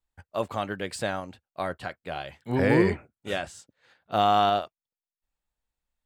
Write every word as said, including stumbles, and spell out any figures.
of Contradict Sound, our tech guy. Hey. Yes. Uh,